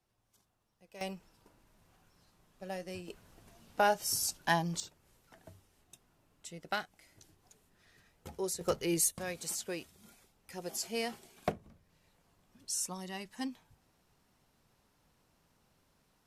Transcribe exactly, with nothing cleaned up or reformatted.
Again, below the baths and to the back. Also got these very discreet cupboards here. Slide open.